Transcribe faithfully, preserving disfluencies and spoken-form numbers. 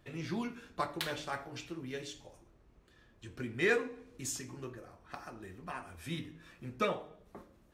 em julho, para começar a construir a escola. De primeiro e segundo grau. Aleluia, maravilha. Então,